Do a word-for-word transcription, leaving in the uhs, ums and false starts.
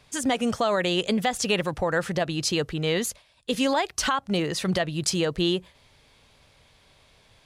This is Megan Cloherty, investigative reporter for W T O P News. If you like top news from W T O P,